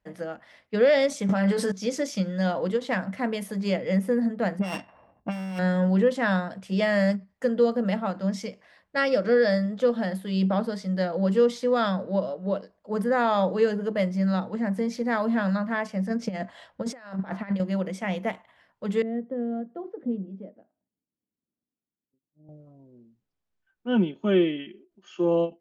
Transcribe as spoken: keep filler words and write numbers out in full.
选择。有的人喜欢就是及时行乐，我就想看遍世界，人生很短暂，嗯，我就想体验更多更美好的东西。那有的人就很属于保守型的，我就希望我我我知道我有这个本金了，我想珍惜它，我想让它钱生钱，我想把它留给我的下一代。我觉得都是可以理解的。嗯，那你会说